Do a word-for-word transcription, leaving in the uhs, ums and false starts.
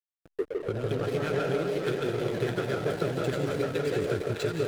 No te imaginas la gente que está escuchando